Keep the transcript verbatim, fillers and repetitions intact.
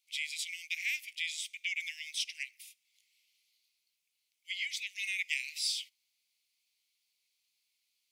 Jesus and on behalf of Jesus, but do it in their own strength. We usually run out of gas.